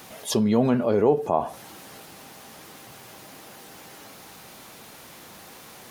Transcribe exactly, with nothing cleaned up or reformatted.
zum jungen Europa.